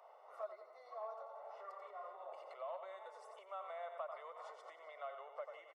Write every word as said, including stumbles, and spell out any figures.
Verlieren die heute? Ich glaube, dass es immer mehr patriotische Stimmen in Europa gibt.